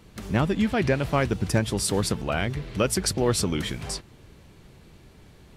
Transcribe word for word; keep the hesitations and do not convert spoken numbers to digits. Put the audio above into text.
Now that you've identified the potential source of lag, let's explore solutions.